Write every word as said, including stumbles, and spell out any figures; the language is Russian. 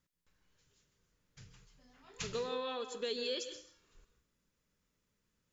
голова у тебя есть